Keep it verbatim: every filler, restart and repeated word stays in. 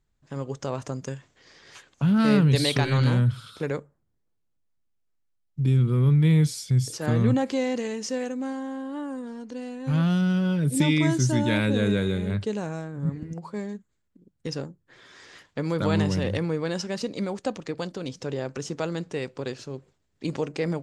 que me gusta bastante. Ah, Eh, me De Mecano, ¿no? suena. Claro. ¿De dónde es Esa esto? luna quiere ser madre Ah, y no sí, puede sí, sí, ya, ya, ya, ya, saber ya. que la mujer... Eso. Es muy Está muy buena ese, es buena. muy buena esa canción y me gusta porque cuenta una historia, principalmente por eso. Y porque me